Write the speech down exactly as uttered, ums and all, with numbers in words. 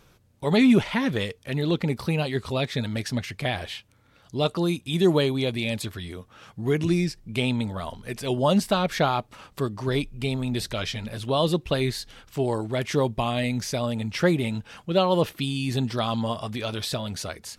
Or maybe you have it and you're looking to clean out your collection and make some extra cash. Luckily, either way, we have the answer for you. Ridley's Gaming Realm. It's a one-stop shop for great gaming discussion, as well as a place for retro buying, selling, and trading without all the fees and drama of the other selling sites.